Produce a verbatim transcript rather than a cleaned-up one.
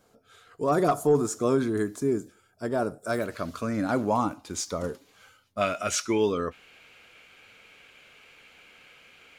Well, I got full disclosure here too. I gotta, I gotta come clean. I want to start uh, a school or